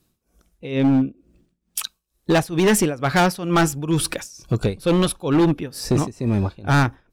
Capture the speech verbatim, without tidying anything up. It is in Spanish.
Eh, las subidas y las bajadas son más bruscas. Okay. Son unos columpios, sí, ¿no? Sí, sí, me imagino. Ah,